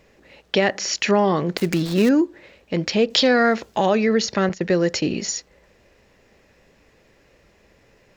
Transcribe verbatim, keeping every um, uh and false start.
Get strong to be you and take care of all your responsibilities.